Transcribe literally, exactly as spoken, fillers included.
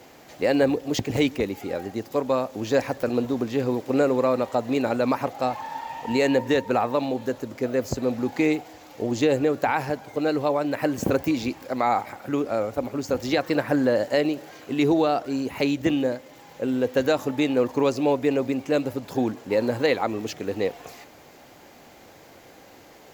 لأنه مشكل هيكلي في إعدادية قربة، وجاء حتى المندوب الجهوي وقلنا له رانا قادمين على محرقة، لأن بدأت بالعظم وبدأت بكذا في السمان بلوكي، وجاء هنا وتعهد وقلنا له هو عندنا حل استراتيجي، مع حلول ثم حلول استراتيجية يعطينا حل آني اللي هو يحيد لنا التداخل بيننا والكروازمون بيننا وبين التلامذة في الدخول، لأن هذا العامل المشكلة هنا.